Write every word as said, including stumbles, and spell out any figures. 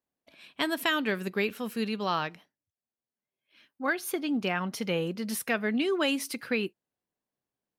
and the founder of the Grateful Foodie blog. We're sitting down today to discover new ways to create